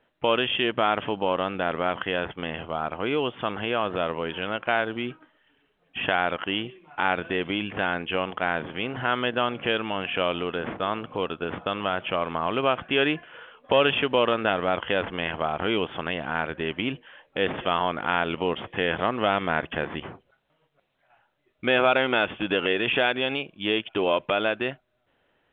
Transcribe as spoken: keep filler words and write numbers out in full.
بارش برف و باران در برخی از محورهای استانهای آذربایجان غربی، شرقی، اردبیل، زنجان، قزوین، همدان، کرمانشاه، لرستان، کردستان و چهارمحال و بختیاری. بارش باران در برخی از محورهای استانهای اردبیل، اصفهان، البرز، تهران و مرکزی. محورهای مسدود غیر شهریانی: یک، دوآب بلده،